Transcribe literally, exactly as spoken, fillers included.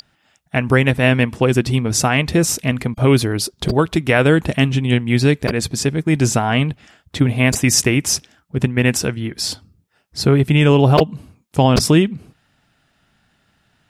And Brain F M employs a team of scientists and composers to work together to engineer music that is specifically designed to enhance these states within minutes of use. So if you need a little help falling asleep,